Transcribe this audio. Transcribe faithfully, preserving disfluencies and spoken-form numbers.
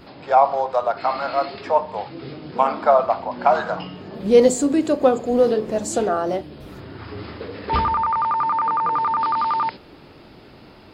Chiamo dalla camera diciotto. Manca l'acqua calda. Viene subito qualcuno del personale.